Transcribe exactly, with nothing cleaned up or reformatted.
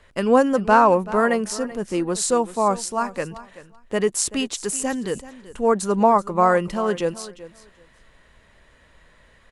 And when the bow of burning sympathy was so far slackened that its speech descended towards the mark of our intelligence,